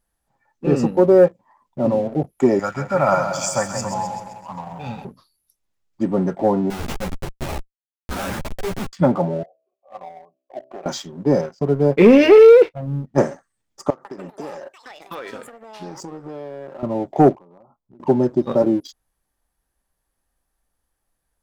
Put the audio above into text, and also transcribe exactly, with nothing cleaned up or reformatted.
で、そこうん。で、あの、オッケー が出たら、実際にその、あの、うん。自分で購入なんかも、あの、オッケー らしいんで、それで、ええーね、使ってみて、はいはい。で、それで、あの、効果が見込めてたり